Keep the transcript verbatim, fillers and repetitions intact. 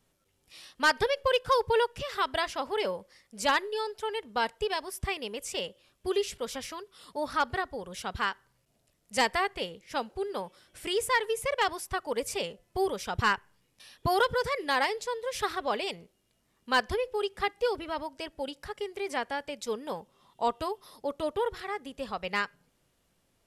মাধ্যমিক পরীক্ষা উপলক্ষে হাবড়া শহরেও যান নিয়ন্ত্রণের বাড়তি ব্যবস্থায় নেমেছে পুলিশ প্রশাসন ও হাবড়া পৌরসভা। যাতায়াতে সম্পূর্ণ ফ্রি সার্ভিসের ব্যবস্থা করেছে পৌরসভা। পৌরপ্রধান নারায়ণ চন্দ্র সাহা বলেন, মাধ্যমিক পরীক্ষার্থী অভিভাবকদের পরীক্ষা কেন্দ্রে যাতায়াতের জন্য অটো ও টোটোর ভাড়া দিতে হবে না।